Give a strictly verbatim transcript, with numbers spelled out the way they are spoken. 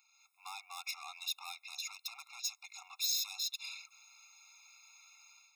My mantra on this podcast, right? Democrats have become obsessed